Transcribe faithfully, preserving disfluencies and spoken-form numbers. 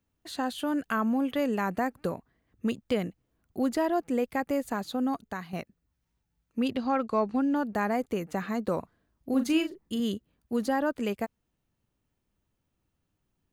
ᱥᱟᱥᱚᱱ ᱟᱢᱚᱞ ᱨᱮ ᱞᱟᱫᱟᱠᱷ ᱫᱚ ᱢᱤᱫᱴᱟᱝ ᱩᱡᱟᱨᱚᱛ ᱞᱮᱠᱟᱛᱮ ᱥᱟᱥᱚᱱᱚᱜ ᱛᱟᱦᱮᱸᱫ, ᱢᱤᱫᱦᱚᱲ ᱜᱚᱵᱷᱚᱨᱱᱚᱨ ᱫᱟᱨᱟᱭᱛᱮ ᱡᱟᱦᱟᱸᱭ ᱫᱚ ᱩᱡᱤᱨᱼ ᱤ ᱩᱡᱟᱨᱚᱛ ᱞᱮᱠᱟᱛᱮ